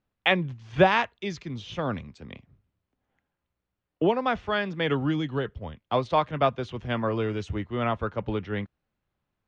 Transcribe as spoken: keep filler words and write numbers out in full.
And that is concerning to me. One of my friends made a really great point. I was talking about this with him earlier this week. We went out for a couple of drinks.